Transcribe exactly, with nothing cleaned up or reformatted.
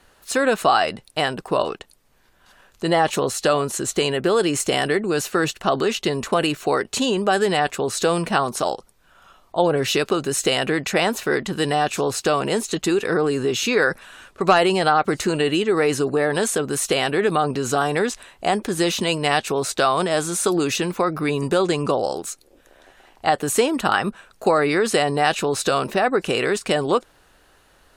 certified, end quote. The Natural Stone Sustainability Standard was first published in twenty fourteen by the Natural Stone Council. Ownership of the standard transferred to the Natural Stone Institute early this year, providing an opportunity to raise awareness of the standard among designers and positioning natural stone as a solution for green building goals. At the same time, quarriers and natural stone fabricators can look